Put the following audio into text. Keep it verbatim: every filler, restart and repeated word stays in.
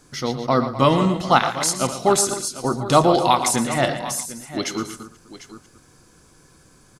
are bone plaques of horses or double oxen heads, which were